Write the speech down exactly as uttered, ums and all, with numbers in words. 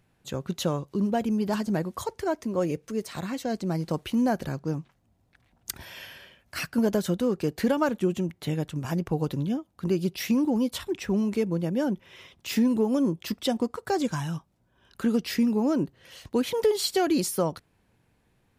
그렇죠. 그렇죠. 은발입니다 하지 말고 커트 같은 거 예쁘게 잘 하셔야지만이 더 빛나더라고요. 가끔 가다 저도 이렇게 드라마를 요즘 제가 좀 많이 보거든요. 근데 이게 주인공이 참 좋은 게 뭐냐면 주인공은 죽지 않고 끝까지 가요. 그리고 주인공은 뭐 힘든 시절이 있어.